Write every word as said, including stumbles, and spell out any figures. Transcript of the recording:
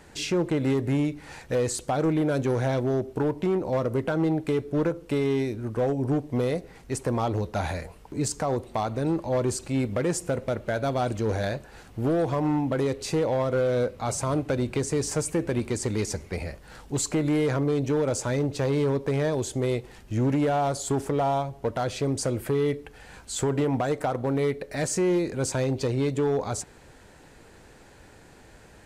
मवेशियों के लिए भी स्पाइरुलिना जो है वो प्रोटीन और विटामिन के पूरक के रूप में इस्तेमाल होता है। इसका उत्पादन और इसकी बड़े स्तर पर पैदावार जो है वो हम बड़े अच्छे और आसान तरीके से, सस्ते तरीके से ले सकते हैं। उसके लिए हमें जो रसायन चाहिए होते हैं उसमें urea, Suphala, potassium sulphate, sodium bicarbonate ऐसे रसायन चाहिए जो